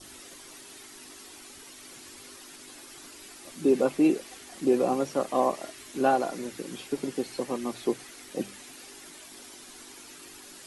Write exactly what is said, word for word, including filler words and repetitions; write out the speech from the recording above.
بيبقى فيه بيبقى مثلا اه لا لا مش مش فكرة السفر نفسه.